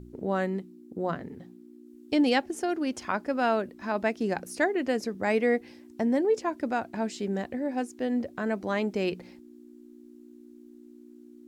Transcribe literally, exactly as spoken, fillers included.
one one. In the episode, we talk about how Becky got started as a writer, and then we talk about how she met her husband on a blind date.